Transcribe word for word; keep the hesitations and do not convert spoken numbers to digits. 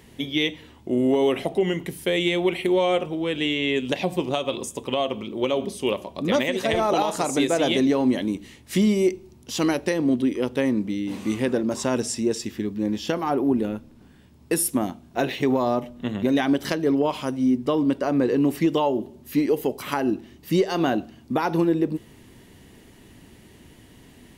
والحكومة مكفاية والحوار هو لحفظ هذا الاستقرار ولو بالصورة فقط. ما يعني في خيار آخر بالبلد اليوم، يعني في شمعتين مضيئتين بهذا المسار السياسي في لبنان. الشمعة الأولى اسمها الحوار يلي يعني عم تخلي الواحد يضل متأمل انه في ضوء، في افق حل، في امل بعد هون اللبنان